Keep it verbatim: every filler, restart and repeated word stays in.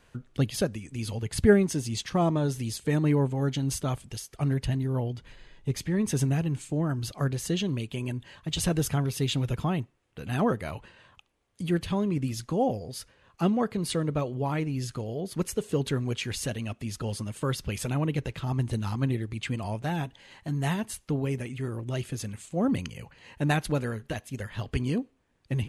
like you said, the, these old experiences, these traumas, these family of origin stuff, this under ten year old experiences, and that informs our decision making. And I just had this conversation with a client an hour ago. You're telling me these goals. I'm more concerned about why these goals, what's the filter in which you're setting up these goals in the first place? And I want to get the common denominator between all of that. And that's the way that your life is informing you. And that's whether that's either helping you and